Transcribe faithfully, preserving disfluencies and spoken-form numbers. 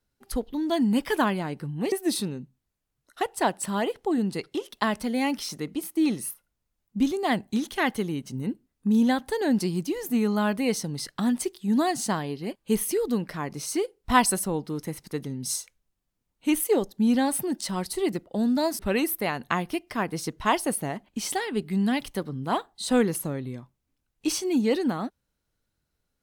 toplumda ne kadar yaygınmış siz düşünün. Hatta tarih boyunca ilk erteleyen kişi de biz değiliz. Bilinen ilk erteleyicinin milattan önce yedi yüzlü yıllarda yaşamış antik Yunan şairi Hesiod'un kardeşi Perses olduğu tespit edilmiş. Hesiod mirasını çarçur edip ondan para isteyen erkek kardeşi Perses'e İşler ve Günler kitabında şöyle söylüyor. İşini yarına,